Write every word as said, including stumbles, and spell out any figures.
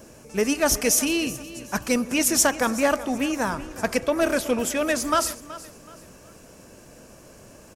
le digas que sí, a que empieces a cambiar tu vida, a que tomes resoluciones más